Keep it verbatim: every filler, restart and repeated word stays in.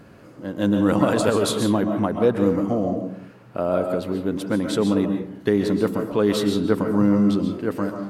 and, and then realized I was in my, my bedroom at home, because uh, we've been spending so many days in different places and different rooms and different